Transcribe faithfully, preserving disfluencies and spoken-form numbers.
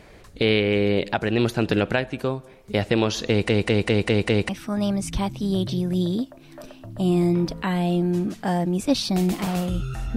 Eh, aprendemos tanto en lo práctico, eh, hacemos... Eh, que, que, que, que, que. My full name is Kathy Yeji Lee, and I'm a musician. I